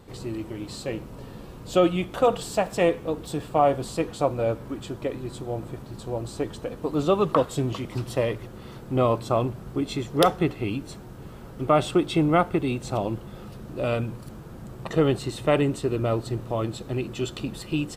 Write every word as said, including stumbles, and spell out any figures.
sixty degrees C. So you could set it up to five or six on there, which will get you to one fifty to one sixty, but there's other buttons you can take note on, which is rapid heat, and by switching rapid heat on, um, current is fed into the melting point and it just keeps heating